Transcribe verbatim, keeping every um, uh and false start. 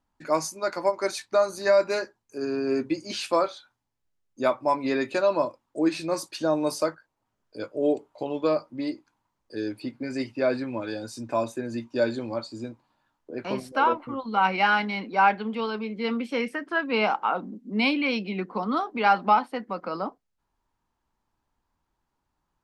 Aslında kafam karışıktan ziyade e, bir iş var yapmam gereken ama o işi nasıl planlasak e, o konuda bir e, fikrinize ihtiyacım var. Yani sizin tavsiyenize ihtiyacım var. Sizin bu ekonomiye bakın. Estağfurullah, yani yardımcı olabileceğim bir şeyse tabii. A- Neyle ilgili konu? Biraz bahset bakalım.